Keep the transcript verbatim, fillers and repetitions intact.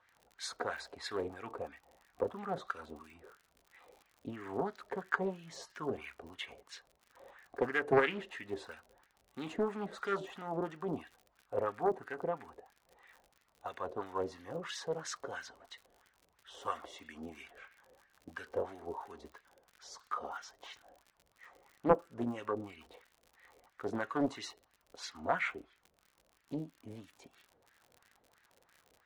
сказки своими руками, потом рассказываю их. И вот какая история получается. Когда творишь чудеса, ничего в них сказочного вроде бы нет. Работа как работа. А потом возьмешься рассказывать. Сам себе не веришь. До того выходит сказочно. Ну, да не обо мне речь. Познакомьтесь с Машей и Витей.